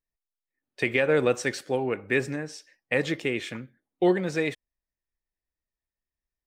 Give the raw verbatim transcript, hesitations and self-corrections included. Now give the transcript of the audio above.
Together, let's explore what business, education, organization,